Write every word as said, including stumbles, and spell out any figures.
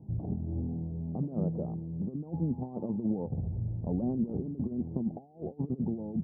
America, the melting pot of the world, a land where immigrants from all over the globe